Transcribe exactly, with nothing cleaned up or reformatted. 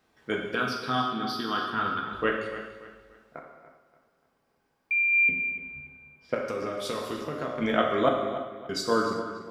The desktop, and you'll see like kind of the quick uh, set those up. So if we click up in the upper left, the storage